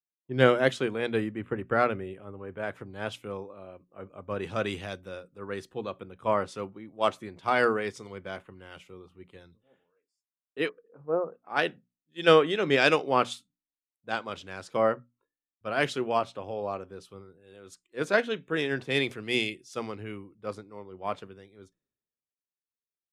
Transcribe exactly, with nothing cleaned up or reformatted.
You know, actually, Lando, you'd be pretty proud of me. On the way back from Nashville, uh, our, our buddy Huddy had the, the race pulled up in the car, so we watched the entire race on the way back from Nashville this weekend. It well, I you know you know me, I don't watch that much NASCAR, but I actually watched a whole lot of this one, and it was it's actually pretty entertaining for me, someone who doesn't normally watch everything. It was